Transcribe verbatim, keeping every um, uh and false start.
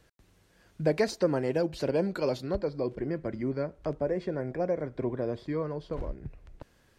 D'aquesta manera observem que les notes del primer període apareixen en clara retrogradació en el segon.